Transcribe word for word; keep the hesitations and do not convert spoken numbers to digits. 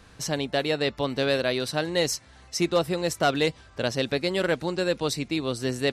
sanitaria de Pontevedra y Osalnés. Situación estable tras el pequeño repunte de positivos desde